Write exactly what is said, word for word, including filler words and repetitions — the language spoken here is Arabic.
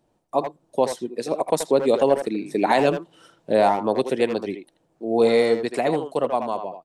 اقوى اقوى سكواد يعتبر في في العالم، موجود في ريال مدريد، وبتلعبهم كوره بقى مع بعض.